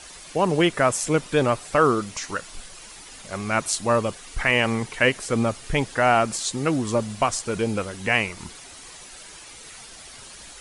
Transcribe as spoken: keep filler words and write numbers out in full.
One week I slipped in a third trip, and that's where the pancakes and the pink-eyed snoozer busted into the game.